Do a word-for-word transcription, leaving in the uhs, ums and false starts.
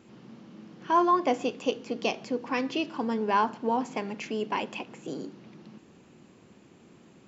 How Long Does IT Take to get to Kranji Commonwealth War Cemetery By Taxi